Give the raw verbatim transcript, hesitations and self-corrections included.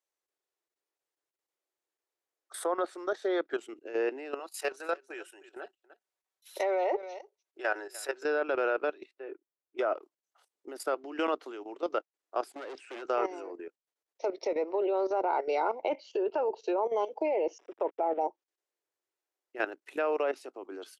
Sonrasında şey yapıyorsun. E, neydi onu? Sebzeler koyuyorsun içine. Evet. Yani sebzelerle beraber işte ya mesela bulyon atılıyor burada da aslında et suyu daha hmm. güzel oluyor. Tabii tabii. Bulyon zararlı ya. Et suyu, tavuk suyu ondan koyarız stoklardan. Yani pilav rice yapabilirsin.